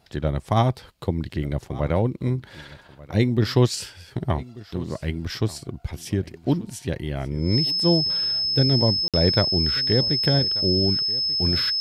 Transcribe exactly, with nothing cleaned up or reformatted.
Steht an der Fahrt, kommen die Gegner von weiter unten. Eigenbeschuss, ja, Eigenbeschuss passiert uns ja eher nicht so. Dann aber Begleiter Unsterblichkeit und Unsterblichkeit.